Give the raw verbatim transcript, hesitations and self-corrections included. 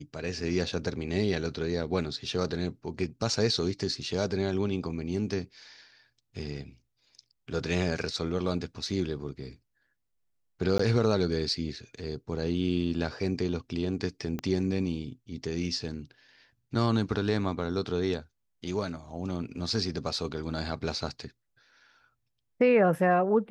y para ese día ya terminé y al otro día, bueno, si llego a tener, porque pasa eso, ¿viste? Si llega a tener algún inconveniente, eh, lo tenés que resolver lo antes posible, porque... Pero es verdad lo que decís, eh, por ahí la gente, los clientes te entienden y, y te dicen, no, no hay problema para el otro día. Y bueno, a uno, no sé si te pasó que alguna vez aplazaste. Sí, o sea,